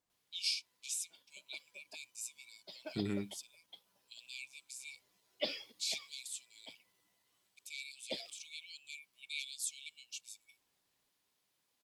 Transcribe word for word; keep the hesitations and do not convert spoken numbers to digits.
iş bizim problemler kendisi beraber yapıyor mesela. Önerdi bize Çin versiyonu var. Bir tane özel türleri önerir. Bunu hemen söylememiş bizimle.